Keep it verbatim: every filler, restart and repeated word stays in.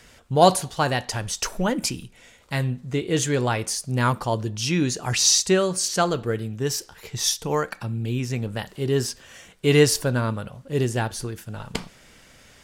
Multiply that times twenty, and the Israelites, now called the Jews, are still celebrating this historic, amazing event. It is, it is phenomenal. It is absolutely phenomenal.